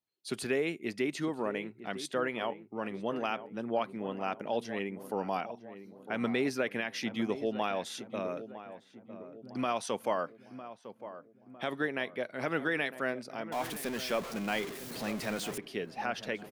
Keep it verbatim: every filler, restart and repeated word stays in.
So today is day two of running. I'm starting out running one lap, then walking one lap, and alternating for a mile. I'm amazed that I can actually do the whole mile, uh, the mile so far. Have a great night, having a great night, friends. I'm off to finish up the night playing tennis with the kids. Hashtag